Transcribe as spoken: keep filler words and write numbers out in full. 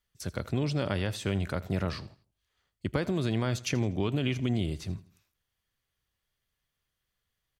как нужно, а я все никак не рожу. И поэтому занимаюсь чем угодно, лишь бы не этим.